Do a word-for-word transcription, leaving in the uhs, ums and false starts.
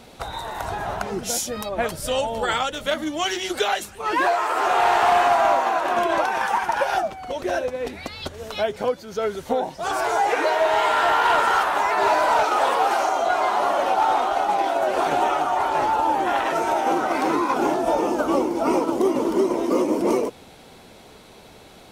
I'm so proud of every one of you guys. Go get it, Eddie. Hey, coach deserves a first.